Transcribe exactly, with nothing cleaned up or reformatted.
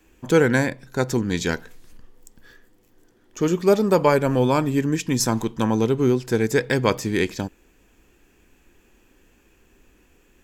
törene katılmayacak. Çocukların da bayramı olan yirmi üç Nisan kutlamaları bu yıl T R T EBA T V ekranı